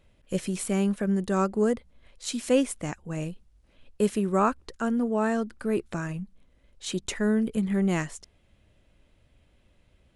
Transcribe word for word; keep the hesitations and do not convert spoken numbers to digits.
If he sang from the dogwood, she faced that way. If he rocked on the wild grapevine, she turned in her nest.